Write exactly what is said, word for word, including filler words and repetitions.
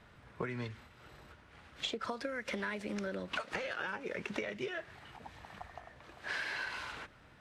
What do you mean? She called her a conniving little... Oh, hey, I, I get the idea.